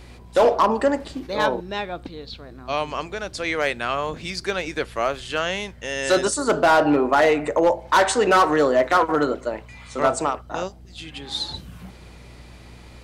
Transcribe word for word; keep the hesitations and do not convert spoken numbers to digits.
Don't. I'm gonna keep. They have oh. Mega Pierce right now. Um, I'm gonna tell you right now. He's gonna either Frost Giant and. So this is a bad move. I well, actually, not really. I got rid of the thing, so Bro, that's not bad. How did you just?